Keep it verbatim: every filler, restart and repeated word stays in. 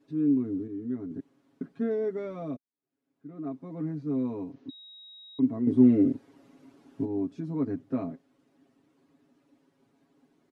하시는 거에 유명한데 국회가 그런 압박을 해서 방송 어, 취소가 됐다.